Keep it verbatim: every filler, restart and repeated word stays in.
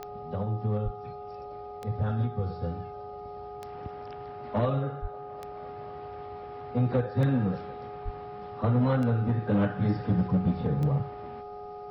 down to earth, a family person, और इनका जन्म हनुमान मंदिर कनाट प्लेस के बिल्कुल पीछे हुआ।